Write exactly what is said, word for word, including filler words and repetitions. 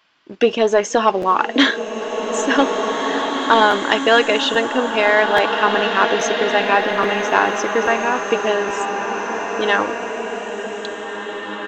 because I still have a lot. So, um, I feel like I shouldn't compare, like, how many happy stickers I have to how many sad stickers I have because, you know